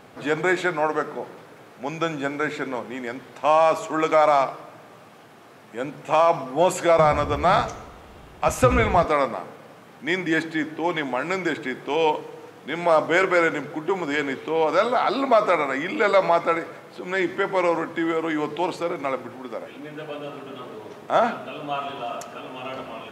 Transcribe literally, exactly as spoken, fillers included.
Generation ನೋಡಬೇಕು, ಮುಂದಿನ generation ನೀನು ಎಂಥ ಸುಳ್ಳುಗಾರ ಎಂಥ ಮೋಸಗಾರ ಅನ್ನೋದನ್ನು ಅಸೆಂಬ್ಲಿಲಿ ಮಾತಾಡೋಣ. ನಿಂದು ಎಷ್ಟಿತ್ತು, ನಿಮ್ಮ ಅಣ್ಣಂದು ಎಷ್ಟಿತ್ತು, ನಿಮ್ಮ ಬೇರೆ ಬೇರೆ ನಿಮ್ಮ ಕುಟುಂಬದ ಏನಿತ್ತು ಅದೆಲ್ಲ ಅಲ್ಲಿ ಮಾತಾಡೋಣ. ಇಲ್ಲೆಲ್ಲ ಮಾತಾಡಿ ಸುಮ್ಮನೆ ಈ ಪೇಪರ್ ಅವರು ಟಿ ವಿ ಅವರು ಇವತ್ತು ತೋರಿಸ್ತಾರೆ, ನಾಳೆ ಬಿಟ್ಬಿಡ್ತಾರೆ. ಹಾಂ